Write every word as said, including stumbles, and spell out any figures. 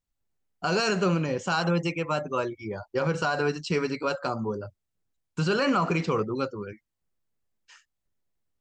अगर तुमने सात बजे के बाद कॉल किया या फिर सात बजे छह बजे के बाद काम बोला, तो चले नौकरी छोड़ दूंगा तुम्हें।